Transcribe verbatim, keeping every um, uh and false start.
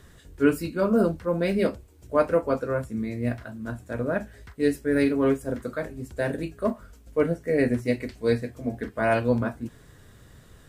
Pero si yo hablo de un promedio, cuatro a cuatro horas y media a más tardar, y después de ahí lo vuelves a retocar y está rico. Por eso es que les decía que puede ser como que para algo más.